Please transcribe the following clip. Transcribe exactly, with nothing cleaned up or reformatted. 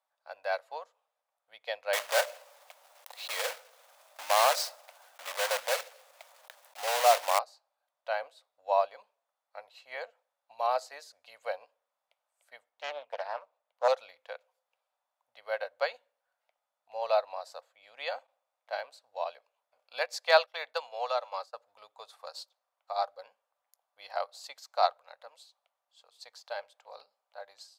and therefore we can write that here mass divided by molar mass times volume, and here mass is given fifteen gram per liter divided by molar mass of urea times volume. Let us calculate the molar mass of glucose first. Carbon, we have six carbon atoms, so six times twelve, that is